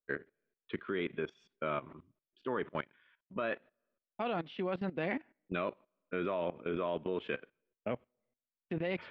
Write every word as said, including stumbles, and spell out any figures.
to create this um, story point. But hold on, she wasn't there? Nope. It was all it was all bullshit. Oh. Did they